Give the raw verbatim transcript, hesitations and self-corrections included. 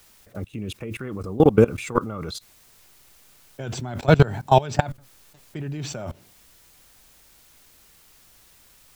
on Q News Patriot with a little bit of short notice. It's my pleasure. Always happy to do so.